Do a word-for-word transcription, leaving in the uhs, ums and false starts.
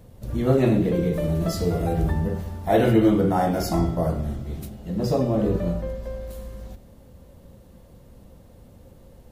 இவங்க எனக்கு டெடிகேட் பண்ணாங்க. So I remember I don't remember நான் என்ன சாங் பாடினேன். என்ன சாங் பாடியிருக்கேன்?